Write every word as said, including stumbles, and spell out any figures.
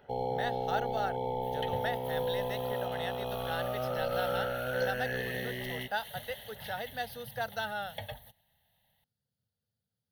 ਮੈਂ ਹਰ ਵਾਰ ਜਦੋਂ ਮੈਂ ਹੈਮਲੇ ਦੇ ਖਿਡੌਣਿਆਂ ਦੀ ਦੁਕਾਨ ਵਿੱਚ ਜਾਂਦਾ ਹਾਂ ਤਾਂ ਮੈਂ ਖੁਦ ਨੂੰ ਛੋਟਾ ਅਤੇ ਉਤਸ਼ਾਹਿਤ ਮਹਿਸੂਸ ਕਰਦਾ ਹਾਂ।